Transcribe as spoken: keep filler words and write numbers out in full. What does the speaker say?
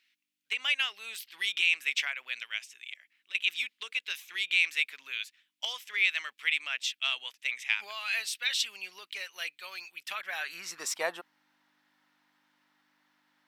they might not lose three games they try to win the rest of the year. Like, if you look at the three games they could lose, all three of them are pretty much, uh, well, things happen. Well, especially when you look at, like, going, we talked about how easy the schedule